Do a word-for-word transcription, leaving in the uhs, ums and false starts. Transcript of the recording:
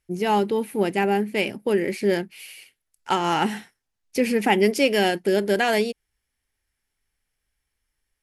你就要多付我加班费，或者是啊、就是反正这个得得到的益。